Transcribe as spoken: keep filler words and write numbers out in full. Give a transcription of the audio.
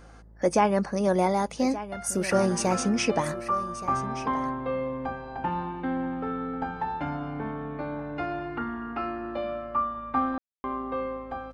和家人朋友聊聊天，诉说一下心事吧。诉说一下心事吧。